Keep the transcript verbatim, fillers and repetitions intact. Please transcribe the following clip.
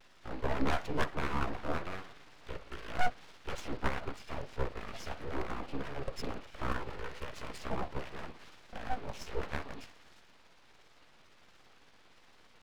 I'm going back to work now. I'm going to get the, uh, get some patent stuff for the second one out, and then it's not fine, and if it's a solid with them, uh, we'll see what happens.